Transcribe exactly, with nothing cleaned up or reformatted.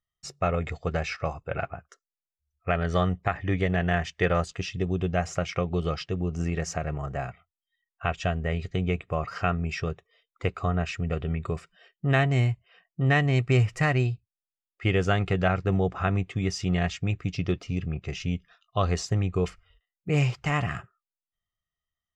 برای خودش راه برود. رمضان پهلوی ننه‌اش دراز کشیده بود و دستش را گذاشته بود زیر سر مادر. هر چند دقیقه یک بار خم میشد، تکانش میداد و میگفت ننه، ننه بهتری. پیرزن که درد مبهمی توی سینه‌اش میپیچید و تیر میکشید، آهسته میگفت بهترم.